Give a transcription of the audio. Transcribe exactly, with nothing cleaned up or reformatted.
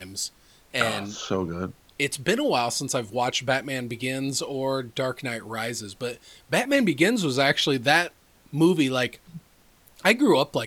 times. And oh, so good. It's been a while since I've watched Batman Begins or Dark Knight Rises, but Batman Begins was actually that movie. Like, I grew up like